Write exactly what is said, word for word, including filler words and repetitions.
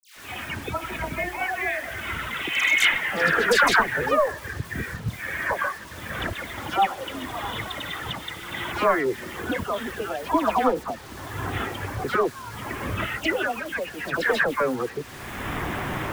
Sorry. Come on, wait. It's true.